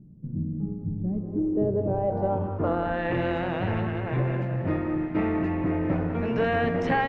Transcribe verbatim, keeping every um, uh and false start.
Tried to set the night on fire, and the